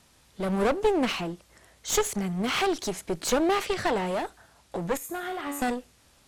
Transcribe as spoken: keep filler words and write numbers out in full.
لمربي النحل شفنا النحل كيف بتجمع في خلايا وبصنع العسل.